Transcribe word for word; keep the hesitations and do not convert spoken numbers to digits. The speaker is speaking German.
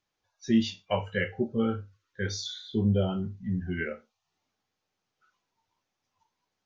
sich auf der Kuppe des Sundern in Höhe.